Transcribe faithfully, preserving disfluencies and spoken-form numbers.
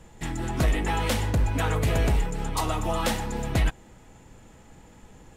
Late at night, not okay, all I want.